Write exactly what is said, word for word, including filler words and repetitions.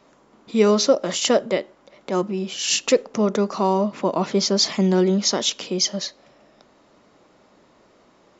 he also assured that there will be strict protocol for officers handling such cases